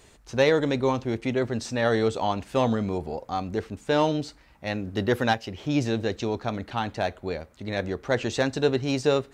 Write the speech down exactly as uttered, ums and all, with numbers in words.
Today we're going to be going through a few different scenarios on film removal, um, different films and the different adhesives that you will come in contact with. You can have your pressure sensitive adhesive,